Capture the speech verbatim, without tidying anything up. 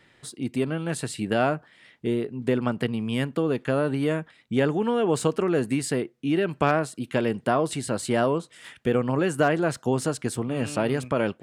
y tienen necesidad eh, del mantenimiento de cada día, y alguno de vosotros les dice, ir en paz y calentados y saciados, pero no les dais las cosas que son necesarias mm. para el